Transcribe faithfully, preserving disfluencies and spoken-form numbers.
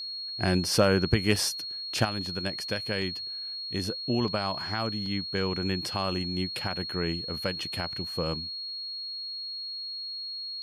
And so the biggest challenge of the next decade is all about how do you build an entirely new category of venture capital firm.